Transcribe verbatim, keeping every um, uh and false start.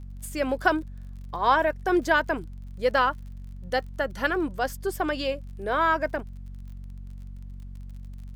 तस्य मुखम् आरक्तं जातम् यदा दत्तधनं वस्तुसमये न आगतम्।